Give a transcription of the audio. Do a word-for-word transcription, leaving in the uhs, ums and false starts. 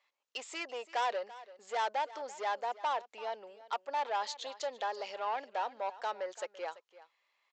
ਇਸੇ ਦੇ ਕਾਰਨ ਜ਼ਿਆਦਾ ਤੋਂ ਜ਼ਿਆਦਾ ਭਾਰਤੀਆਂ ਨੂੰ ਆਪਣਾ ਰਾਸ਼ਟਰੀ ਝੰਡਾ ਲਹਿਰਾਉਣ ਦਾ ਮੌਕਾ ਮਿਲ ਸਕਿਆ।